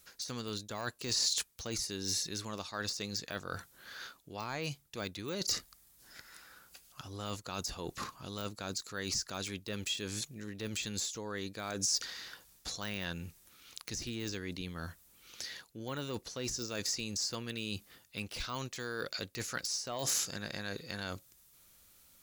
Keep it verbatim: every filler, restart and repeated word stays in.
some of those darkest places is one of the hardest things ever. Why do I do it? I love God's hope. I love God's grace, God's redemption, redemption story, God's plan, because He is a Redeemer. One of the places I've seen so many encounter a different self and a, and a, and a